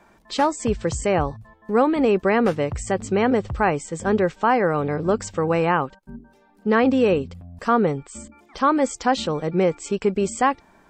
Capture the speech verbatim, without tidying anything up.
Chelsea for sale. Roman Abramovich sets mammoth price as under fire owner looks for way out. ninety-eight. Comments. Thomas Tuchel admits he could be sacked.